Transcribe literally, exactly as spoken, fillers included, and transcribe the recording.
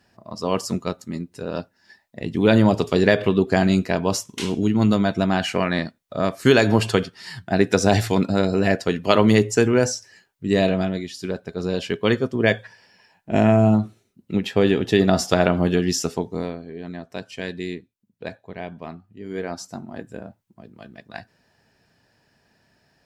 az arcunkat, mint egy új lenyomatot, vagy reprodukálni, inkább azt úgy mondom, mert lemásolni. Főleg most, hogy már itt az iPhone lehet, hogy baromi egyszerű lesz, ugye erre már meg is születtek az első karikatúrák, úgyhogy, úgyhogy én azt várom, hogy, hogy vissza fog jönni a Touch áj dí legkorábban jövőre, aztán majd, majd, majd meglátjuk.